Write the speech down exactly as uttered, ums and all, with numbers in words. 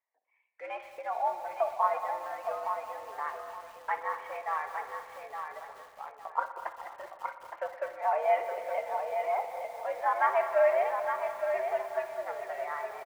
Güneş bile olmasa o aydınlığı görmesinler. Annem şeyler, annem şeyler götürmüyor yere, yere, yere. O yüzden ben hep böyle, ben hep böyle fırsatçıyımdır yani.